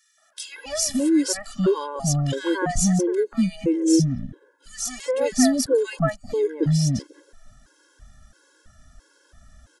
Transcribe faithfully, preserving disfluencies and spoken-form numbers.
Carrie's first call was perhaps his Aquarius, whose address was quite the worst.